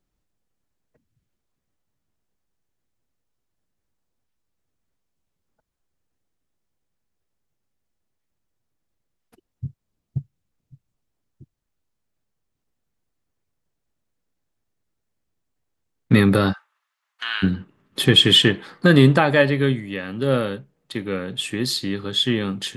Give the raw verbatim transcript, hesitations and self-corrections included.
明白。嗯，确实是。那您大概这个语言的这个学习和适应持